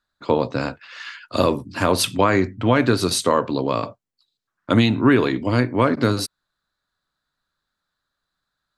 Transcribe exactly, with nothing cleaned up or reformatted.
call it that, of how why why does a star blow up? I mean, really, why why does